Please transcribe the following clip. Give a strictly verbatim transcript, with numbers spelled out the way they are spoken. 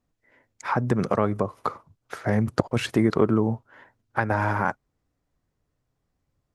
حد من قرايبك، فاهم؟ تخش تيجي تقول له انا